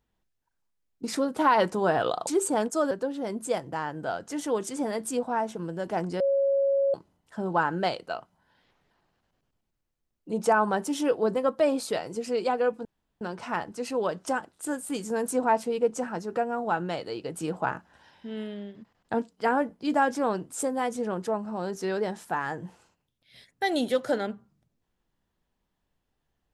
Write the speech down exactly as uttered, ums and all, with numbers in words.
你说的太对了，之前做的都是很简单的，就是我之前的计划什么的，感觉很完美的，你知道吗？就是我那个备选，就是压根儿不能看，就是我这样自自己就能计划出一个正好就刚刚完美的一个计划，嗯，然后然后遇到这种现在这种状况，我就觉得有点烦。那你就可能